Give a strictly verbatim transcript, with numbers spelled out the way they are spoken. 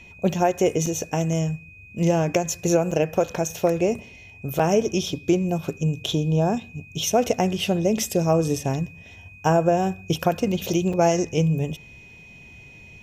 Und heute ist es eine ja, ganz besondere Podcast-Folge, weil ich bin noch in Kenia. Ich sollte eigentlich schon längst zu Hause sein, aber ich konnte nicht fliegen, weil in München